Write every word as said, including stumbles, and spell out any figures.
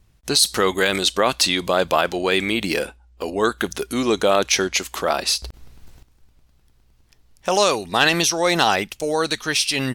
This program is brought to you by Bible Way Media, a work of the Ulaga Church of Christ. Hello, my name is Roy Knight for the Christian